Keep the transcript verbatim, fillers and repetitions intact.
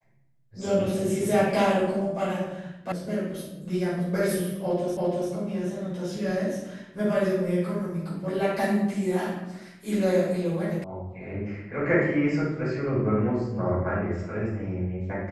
Yo no sé si sea caro como para, pero pues digamos, versus otras, otras comidas en otras ciudades, me parece muy económico por la cantidad y lo, y lo bueno. Ok, creo que aquí esos precios los vemos normales, ¿sabes? Ni, ni tan